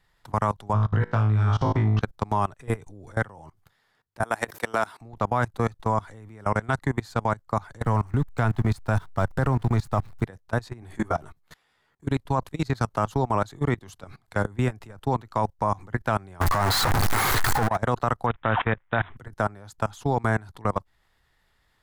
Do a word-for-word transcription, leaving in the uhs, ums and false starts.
varautuvan Britannian sopimuksettomaan E U-eroon. Tällä hetkellä muuta vaihtoehtoa ei vielä ole näkyvissä, vaikka eron lykkääntymistä tai peruuntumista pidettäisiin hyvänä. Yli tuhatviisisataa suomalaisyritystä käy vienti- ja tuontikauppaa Britannian kanssa. Kova ero tarkoittaisi, että Britanniasta Suomeen tulevat